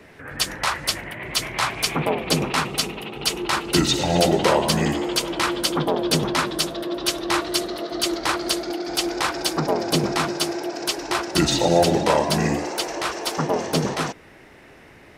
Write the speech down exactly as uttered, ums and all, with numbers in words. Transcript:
It's all about me. It's all about me.